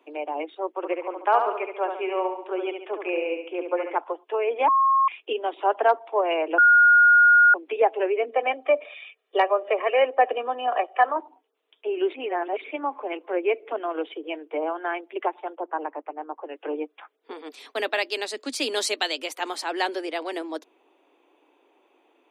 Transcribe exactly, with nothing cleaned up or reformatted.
primera, eso porque te he contado, porque esto ha sido un proyecto que, que por el que apostó ella y nosotras pues los puntillas, pero evidentemente la Concejalía del Patrimonio estamos ilusionadísimos con el proyecto, no lo siguiente, es una implicación total la que tenemos con el proyecto. Uh-huh. Bueno, para quien nos escuche y no sepa de qué estamos hablando, dirá, bueno, en motivo